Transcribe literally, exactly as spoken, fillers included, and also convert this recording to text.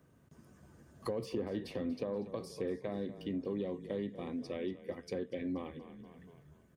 嗰次喺長洲北社街見到有雞蛋仔格仔餅賣